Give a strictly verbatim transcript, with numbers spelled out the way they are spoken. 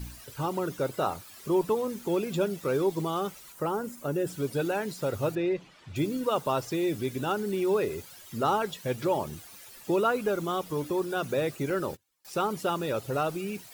અથામણ કરતા proton collision પ્રયોગમાં France અને સ્વિટ્ઝરલેન્ડ સરહદે જીનીવા પાસે વિજ્ઞાનીઓએ લાર્જ હેડ્રોન કોલાઇડરમાં પ્રોટોનના બે કિરણો સામસામે અથડાવી